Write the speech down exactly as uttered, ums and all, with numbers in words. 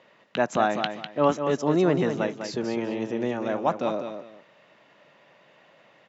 That's like, it was, it's only when he's like swimming and anything, then you're like, what the?